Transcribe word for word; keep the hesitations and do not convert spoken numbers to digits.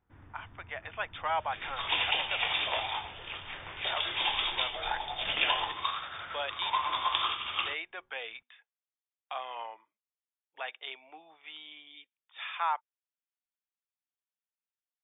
I forget. It's like Trial by Combat. I think that's what it's called. I recently discovered that. But each week they debate um like a movie top